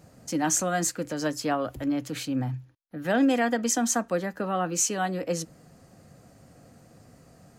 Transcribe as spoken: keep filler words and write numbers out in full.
Na Slovensku to zatiaľ netušíme. Veľmi rada by som sa poďakovala vysielaniu es bé es